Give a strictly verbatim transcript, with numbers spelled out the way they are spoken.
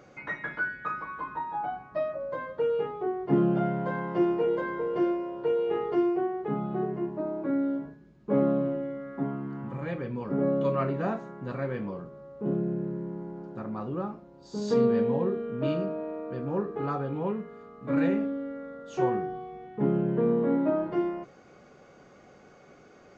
Re bemol, tonalidad de re bemol. La armadura, si bemol, mi bemol, la bemol, re, sol.